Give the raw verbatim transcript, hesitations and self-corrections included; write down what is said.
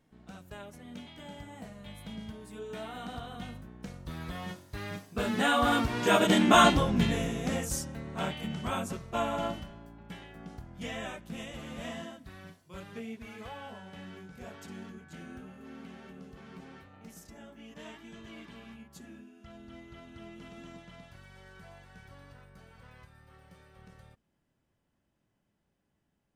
A thousand deaths and lose your love. But now I'm driving in my loneliness. I can rise above. Yeah, I can. But baby, all you got to do is tell me that you need me too.